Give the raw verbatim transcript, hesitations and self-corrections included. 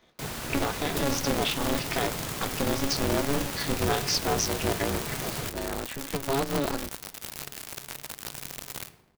Nachher ist die Wahrscheinlichkeit, abgewiesen zu werden, vergleichsweise gering. Für Warnung an